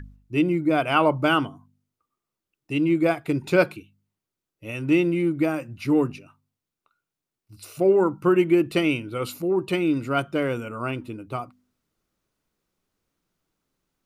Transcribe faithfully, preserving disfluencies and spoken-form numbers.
Then you got Alabama. Then you got Kentucky. And then you got Georgia. Four pretty good teams. Those four teams right there that are ranked in the top